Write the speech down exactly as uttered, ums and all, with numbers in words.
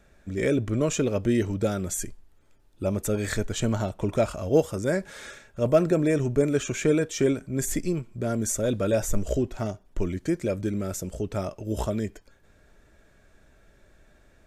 גמליאל בנו של רבי יהודה הנשיא. למה צריך את השם הכל כך ארוך הזה? רבן גמליאל הוא בן לשושלת של נשיאים בעם ישראל, בעלי הסמכות הפוליטית, להבדיל מהסמכות הרוחנית